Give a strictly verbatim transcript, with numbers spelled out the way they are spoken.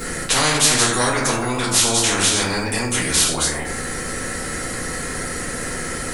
At times he regarded the wounded soldiers in an envious way.